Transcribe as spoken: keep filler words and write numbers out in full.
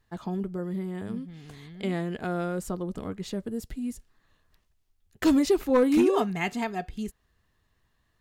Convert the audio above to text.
back home to Birmingham mm-hmm. and uh, solo with an orchestra for this piece. Commission for you. Can you imagine having a piece